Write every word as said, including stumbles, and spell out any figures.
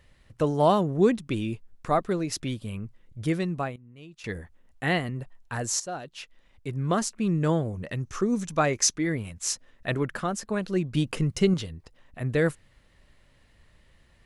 The law would be, properly speaking, given by nature, and, as such, it must be known and proved by experience, and would consequently be contingent, and therefore